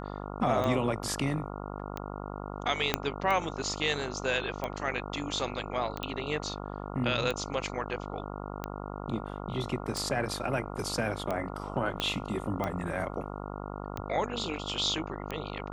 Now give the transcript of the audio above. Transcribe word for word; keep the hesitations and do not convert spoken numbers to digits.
Oh, you don't like the skin? I mean, the problem with the skin is that if I'm trying to do something while eating it, mm. uh, that's much more difficult. You, you just get the satisfying. I like the satisfying crunch you get from biting into the apple. Oranges are just super convenient.